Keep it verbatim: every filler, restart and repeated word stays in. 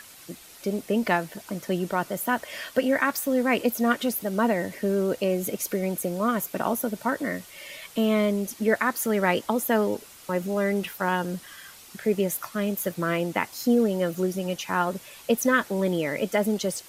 didn't think of until you brought this up. But you're absolutely right. It's not just the mother who is experiencing loss, but also the partner. And you're absolutely right. Also, I've learned from previous clients of mine that healing of losing a child, it's not linear. It doesn't just